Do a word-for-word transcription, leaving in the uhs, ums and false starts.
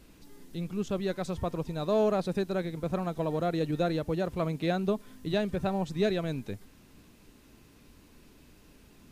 Incluso había casas patrocinadoras, etcétera, que empezaron a colaborar y ayudar y apoyar Flamenqueando, y ya empezamos diariamente.